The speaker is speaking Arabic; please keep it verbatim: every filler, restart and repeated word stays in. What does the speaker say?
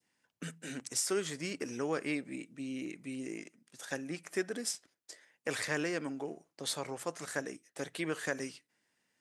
السيولوجي دي اللي هو إيه، بي بي بي بتخلّيك تدرس الخلية من جوّه، تصرفات الخلية، تركيب الخلية.